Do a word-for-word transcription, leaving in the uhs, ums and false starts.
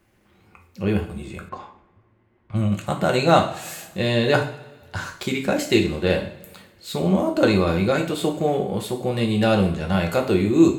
よんひゃくにじゅうえんか。うん、あたりが、えー、で切り返しているので、そのあたりは意外とそこ、底値になるんじゃないかという